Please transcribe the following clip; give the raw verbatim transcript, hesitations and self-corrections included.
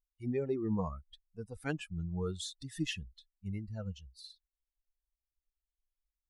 He merely remarked that the Frenchman was deficient in intelligence.